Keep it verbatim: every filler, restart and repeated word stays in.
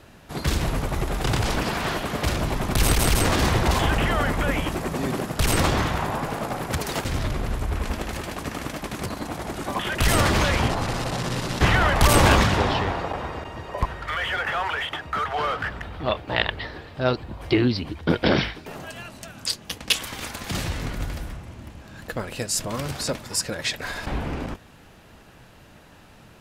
Oh man, that was a doozy. Come on, I can't spawn. What's up with this connection?